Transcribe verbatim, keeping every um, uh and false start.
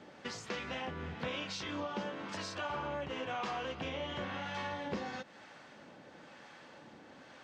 This thing that makes you want to start it all again.